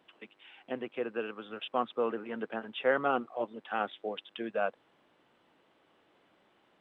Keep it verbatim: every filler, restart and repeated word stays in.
indicated that it was the responsibility of the independent chairman of the task force to do that.